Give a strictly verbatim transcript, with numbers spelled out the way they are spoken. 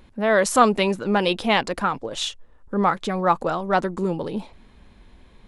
There are some things that money can't accomplish, remarked young Rockwell rather gloomily.